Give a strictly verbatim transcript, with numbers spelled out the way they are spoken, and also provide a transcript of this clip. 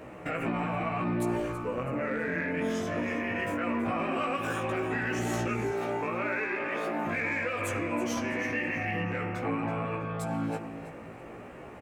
erwarmt, weil ich sie vermachte müssen, weil ich wertlos sie erkannt.